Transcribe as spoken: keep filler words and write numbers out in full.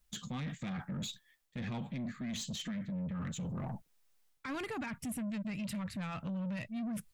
client factors to help increase the strength and endurance overall. I want to go back to something that you talked about a little bit. You were